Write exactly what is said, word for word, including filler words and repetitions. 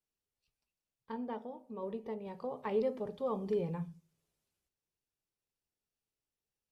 Han dago Mauritaniako aireportu handiena.